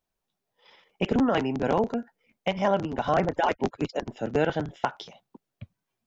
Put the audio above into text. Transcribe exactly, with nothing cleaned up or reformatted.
Ik rûn nei myn buroke en helle myn geheime deiboek út in ferborgen fakje.